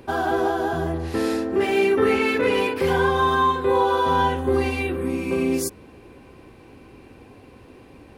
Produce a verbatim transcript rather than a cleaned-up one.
May we become what we receive.